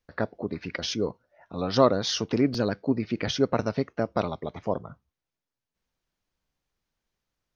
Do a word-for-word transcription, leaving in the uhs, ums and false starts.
cap codificació. Aleshores, s'utilitza la codificació per defecte per a la plataforma.